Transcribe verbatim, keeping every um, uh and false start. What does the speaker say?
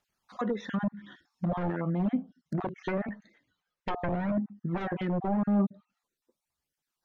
خودشان مالامه، بودره، دامن و رنبو رو